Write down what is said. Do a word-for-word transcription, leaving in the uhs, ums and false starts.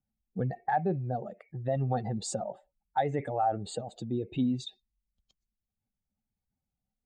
When Abimelech then went himself, Isaac allowed himself to be appeased.